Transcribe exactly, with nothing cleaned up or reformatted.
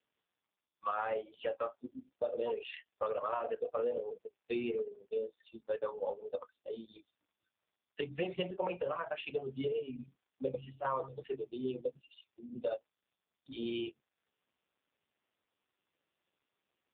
Mas já está tudo mais ou menos programado, já estou fazendo o roteiro, vendo se vai dar alguma coisa para sair. Você vem sempre comentando, ah, tá chegando o dia aí, como é que vai ser sábado, como é que vai ser domingo, como é que vai ser segunda. E